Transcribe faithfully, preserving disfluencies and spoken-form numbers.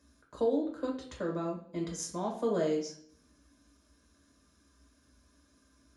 Cold cooked turbot into small fillets.